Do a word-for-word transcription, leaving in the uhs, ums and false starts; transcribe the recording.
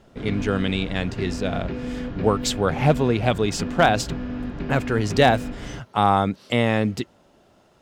in Germany, and his uh, works were heavily, heavily suppressed after his death. Um, and